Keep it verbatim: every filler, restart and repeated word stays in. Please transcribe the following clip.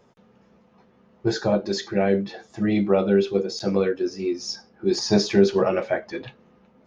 Wiskott described three brothers with a similar disease, whose sisters were unaffected.